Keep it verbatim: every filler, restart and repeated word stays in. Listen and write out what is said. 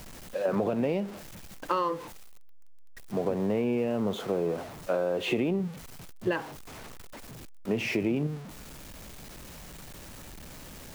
مغنيه اه مغنيه مصريه. آه شيرين؟ لا مش شيرين.